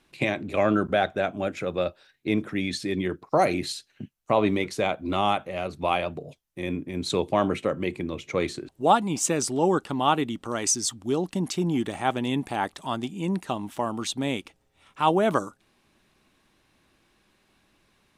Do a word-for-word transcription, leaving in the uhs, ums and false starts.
can't garner back that much of a increase in your price, probably makes that not as viable. And, and so farmers start making those choices. Watney says lower commodity prices will continue to have an impact on the income farmers make. However,